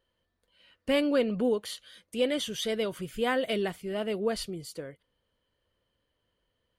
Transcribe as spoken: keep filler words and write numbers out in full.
Penguin Books tiene su sede oficial en la ciudad de Westminster.